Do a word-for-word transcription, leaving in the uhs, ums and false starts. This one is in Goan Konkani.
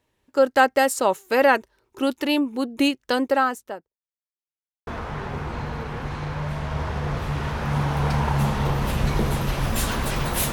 करता त्या सॉफ्टवॅरांत कृत्रीम बुध्दी तंत्रां आसतात.